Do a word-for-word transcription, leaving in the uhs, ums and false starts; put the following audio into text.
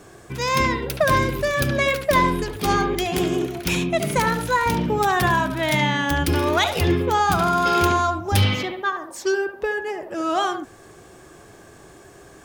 Then pleasantly pleasant for me. It sounds like what I've been waiting for. Would you mind slipping it on?